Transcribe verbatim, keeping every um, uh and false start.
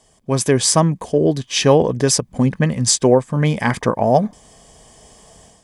Was there some cold chill of disappointment in store for me after all?